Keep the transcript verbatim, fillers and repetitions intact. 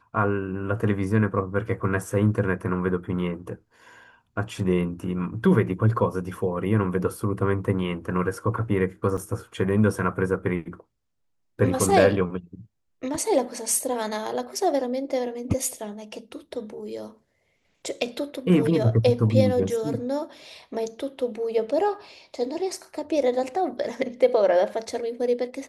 alla televisione proprio perché è connessa a internet e non vedo più niente. Accidenti. M- Tu vedi qualcosa di fuori? Io non vedo assolutamente niente, non riesco a capire che cosa sta succedendo, se è una presa per i, per i Ma fondelli o sai, meno. ma sai la cosa strana? La cosa veramente, veramente strana è che è tutto buio. Cioè, è tutto E vedo che buio, è è tutto pieno buio, sì. giorno, ma è tutto buio. Però, cioè, non riesco a capire. In realtà ho veramente paura ad affacciarmi fuori perché